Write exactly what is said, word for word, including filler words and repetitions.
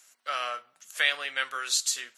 uh, family members to